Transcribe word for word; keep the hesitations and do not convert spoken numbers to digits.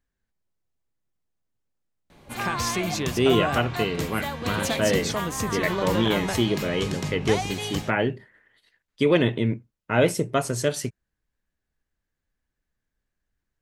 Sí, aparte, bueno, más allá de, de la comida en sí, que por ahí es el objetivo principal, que bueno, em, a veces pasa a ser